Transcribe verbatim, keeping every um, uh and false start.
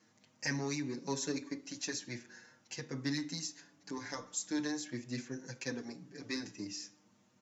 M O E will also equip teachers with capabilities to help students with different academic abilities.